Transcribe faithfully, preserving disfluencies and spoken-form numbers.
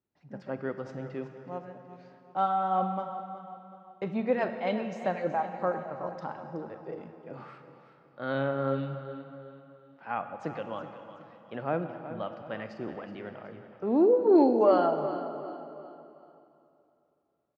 I think that's what I grew up listening to. Love it. Um, if you could have any center back partner of all time, who would it be? Um, wow, that's a good one. You know who I would love to play next to? Wendy Renard. Ooh.